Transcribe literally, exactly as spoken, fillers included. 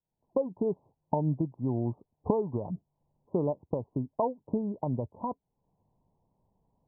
focus on the JAWS program. So let's press the Alt key and the Tab